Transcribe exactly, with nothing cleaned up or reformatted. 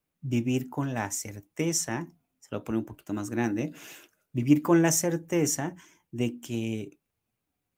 vivir con la certeza, se lo voy a poner un poquito más grande, vivir con la certeza de que